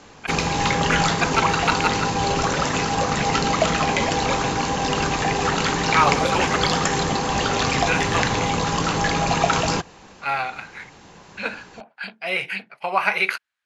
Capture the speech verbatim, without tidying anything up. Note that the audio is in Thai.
เอาอ่าไอ้เพราะว่าไอ้